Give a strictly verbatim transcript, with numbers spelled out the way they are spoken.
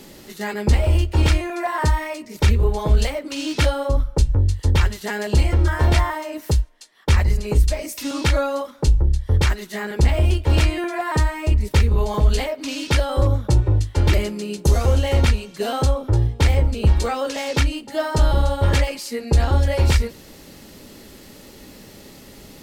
Just tryna make it right. These people won't let me go. I'm just tryna live my life. I just need space to grow. I'm just tryna make it right. These people won't let me go. Let me grow, let me go. Let me grow, let me go. They should know, they should.